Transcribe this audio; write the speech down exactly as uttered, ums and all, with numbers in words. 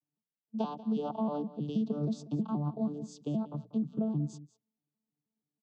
that we are all leaders in our own sphere of influence.